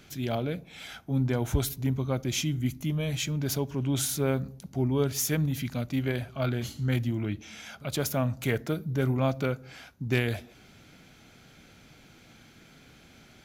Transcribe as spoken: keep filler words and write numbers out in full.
industriale, unde au fost, din păcate, și victime și unde s-au produs poluări semnificative ale mediului. Această anchetă, derulată de